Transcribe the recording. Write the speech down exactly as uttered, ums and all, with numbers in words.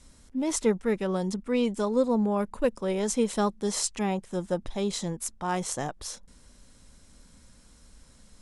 Mister Briggerland breathed a little more quickly as he felt the strength of the patient's biceps.